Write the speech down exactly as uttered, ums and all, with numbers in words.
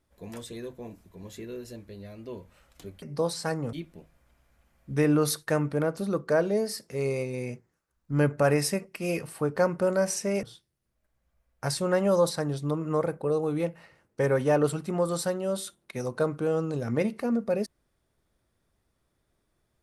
cómo se ha ido, con, cómo se ha ido desempeñando tu equipo. Dos años. De los campeonatos locales, eh, me parece que fue campeón hace, hace un año o dos años, no, no recuerdo muy bien, pero ya los últimos dos años quedó campeón en la América, me parece.